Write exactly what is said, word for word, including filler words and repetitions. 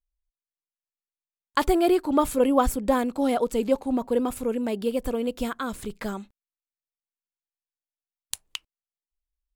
Ateng'eri kuma bũrũri wa Sudan kũhoya ũteithio kuma kũrĩ mabũrũri maingĩ gĩtarũ-inĩ kĩa Afrika.